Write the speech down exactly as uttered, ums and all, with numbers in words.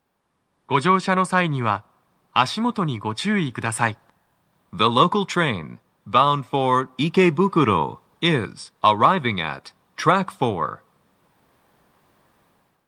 ご乗車の際には足元にご注意ください。The local train bound for Ikebukuro is arriving at track four.